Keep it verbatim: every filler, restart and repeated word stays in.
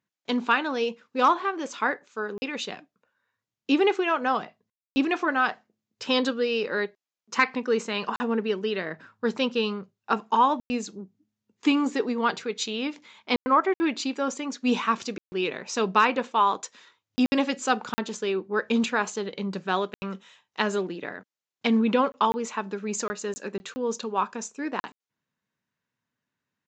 And finally, we all have this heart for leadership, even if we don't know it, even if we're not tangibly or technically saying, oh, I want to be a leader. We're thinking of all these things that we want to achieve. And in order to achieve those things, we have to be a leader. So by default, even if it's subconsciously, we're interested in developing as a leader. And we don't always have the resources or the tools to walk us through that.